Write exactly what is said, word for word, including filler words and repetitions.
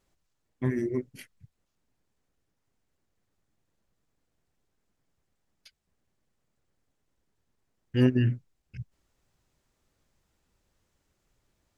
مم. مم.